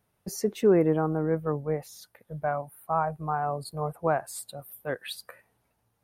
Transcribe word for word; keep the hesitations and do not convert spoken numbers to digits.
It is situated on the River Wiske about five miles north-west of Thirsk.